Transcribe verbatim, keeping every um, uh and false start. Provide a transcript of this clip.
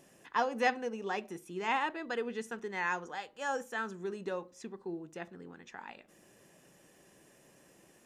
I would definitely like to see that happen, but it was just something that I was like, yo, this sounds really dope, super cool, definitely want to try it.